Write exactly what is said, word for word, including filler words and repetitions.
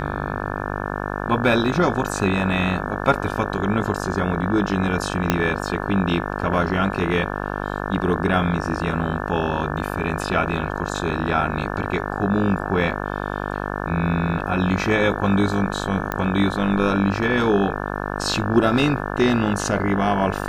Vabbè, al liceo forse viene, a parte il fatto che noi forse siamo di due generazioni diverse, quindi capace anche che i programmi si siano un po' differenziati nel corso degli anni, perché comunque mh, al liceo, quando io, son, so, quando io sono andato al liceo, sicuramente non si arrivava al